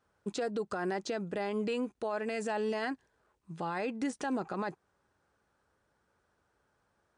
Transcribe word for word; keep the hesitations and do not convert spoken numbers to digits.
तुमच्या दुकानाचें ब्रँडिंग पोरणें जाल्ल्यान वायट दिसता म्हाका मात